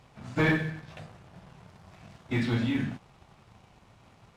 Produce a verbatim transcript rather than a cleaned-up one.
Faith is with you.